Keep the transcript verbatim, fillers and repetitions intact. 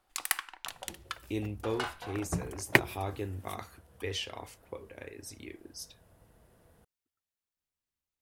In both cases, the Hagenbach-Bischoff quota is used.